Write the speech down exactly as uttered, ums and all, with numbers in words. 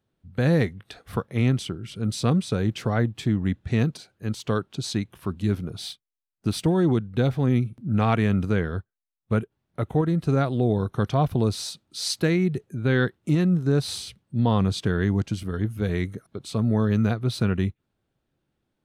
begged for answers, and some say tried to repent and start to seek forgiveness. The story would definitely not end there, but according to that lore, Cartaphilus stayed there in this monastery, which is very vague, but somewhere in that vicinity,